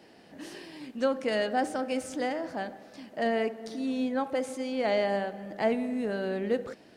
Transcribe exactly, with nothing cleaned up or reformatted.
Donc euh, Vincent Gessler, euh, qui l'an passé a, a eu euh, le prix